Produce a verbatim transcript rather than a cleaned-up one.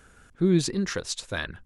Whose interest, then,